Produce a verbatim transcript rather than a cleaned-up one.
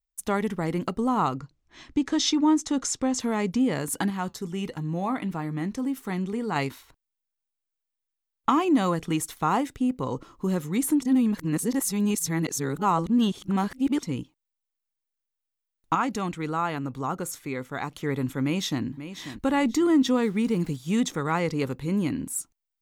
started writing a blog because she wants to express her ideas on how to lead a more environmentally friendly life. I know at least five people who have recently I don't rely on the blogosphere for accurate information, but I do enjoy reading the huge variety of opinions.